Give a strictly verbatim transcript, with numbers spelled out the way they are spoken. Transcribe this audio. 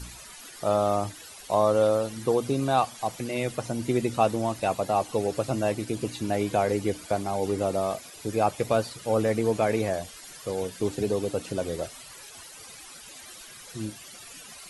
अ, और दो तीन मैं अपने पसंद की भी दिखा दूँगा, क्या पता आपको वो पसंद आए, क्योंकि कुछ नई गाड़ी गिफ्ट करना वो भी ज़्यादा, क्योंकि आपके पास ऑलरेडी वो गाड़ी है तो दूसरी दोगे तो अच्छा लगेगा।